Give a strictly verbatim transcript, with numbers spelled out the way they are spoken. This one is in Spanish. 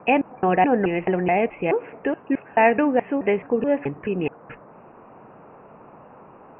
En honor a la Universidad de Seattle, lugar su descubrimiento.